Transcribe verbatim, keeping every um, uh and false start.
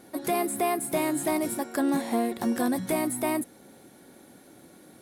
Dance, dance, dance, and it's not gonna hurt. I'm gonna dance, dance.